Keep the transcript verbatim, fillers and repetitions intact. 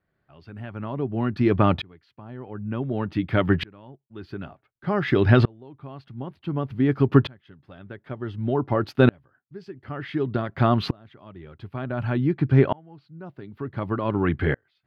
and have an auto warranty about to expire or no warranty coverage at all? Listen up. CarShield has a low-cost month-to-month vehicle protection plan that covers more parts than ever. Visit carshield dot com slash audio to find out how you could pay almost nothing for covered auto repairs.